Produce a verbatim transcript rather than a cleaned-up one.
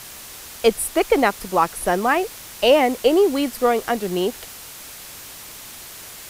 It's thick enough to block sunlight and any weeds growing underneath